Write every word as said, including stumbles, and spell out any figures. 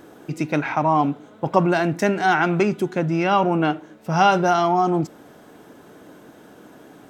بيتك الحرام وقبل أن تنأى عن بيتك ديارنا، فهذا أوان